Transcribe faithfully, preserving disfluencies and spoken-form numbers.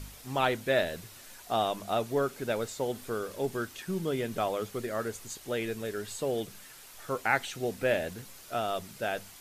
My Bed, um, a work that was sold for over two million dollars, where the artist displayed and later sold her actual bed um, that